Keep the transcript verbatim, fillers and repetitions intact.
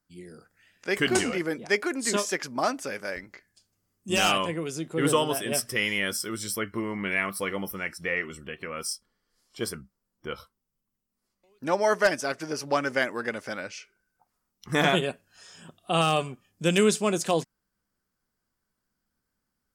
year. They couldn't, couldn't even. Yeah. They couldn't do so, six months. I think. Yeah, no, I think it was. It was almost that, instantaneous. Yeah. It was just like boom, announced like almost the next day. It was ridiculous. Just a. Ugh. No more events. After this one event, we're gonna finish. yeah. Um, the newest one is called